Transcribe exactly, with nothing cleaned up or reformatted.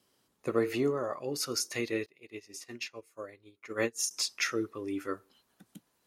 The reviewer also stated it is essential for any Drizzt true believer.